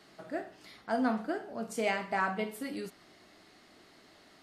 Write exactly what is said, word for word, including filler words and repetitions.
അത് നമുക്ക് tablets use